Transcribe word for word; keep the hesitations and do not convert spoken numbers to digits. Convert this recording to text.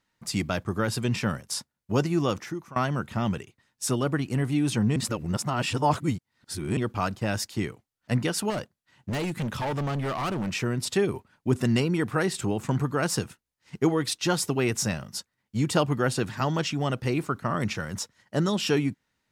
To you by Progressive Insurance. Whether you love true crime or comedy, celebrity interviews or news that will not in your podcast queue. And guess what? Now you can call them on your auto insurance too with the Name Your Price tool from Progressive. It works just the way it sounds. You tell Progressive how much you want to pay for car insurance, and they'll show you